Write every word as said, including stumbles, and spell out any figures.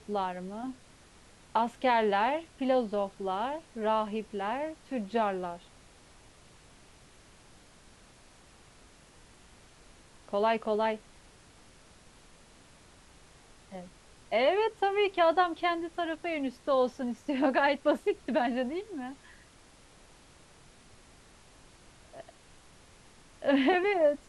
Filozoflar mı? Askerler, filozoflar, rahipler, tüccarlar. Kolay kolay. Evet. Evet tabii ki adam kendi tarafı en üstte olsun istiyor. Gayet basitti bence değil mi? Evet.